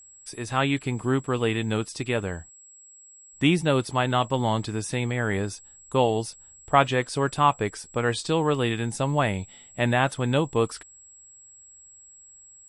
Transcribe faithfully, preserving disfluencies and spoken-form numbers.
is how you can group related notes together. These notes might not belong to the same areas, goals, projects, or topics, but are still related in some way, and that's when notebooks